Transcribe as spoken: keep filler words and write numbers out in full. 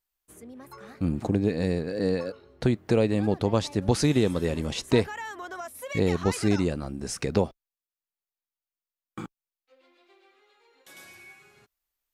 うん、これで、えー、と言ってる間にもう飛ばしてボスエリアまでやりまして、えー、ボスエリアなんですけど、